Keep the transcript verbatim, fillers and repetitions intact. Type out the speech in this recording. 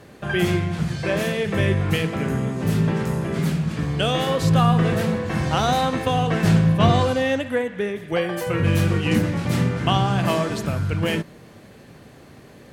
They make me blue. No stalling, I'm falling, falling in a great big way for little you. My heart is thumping when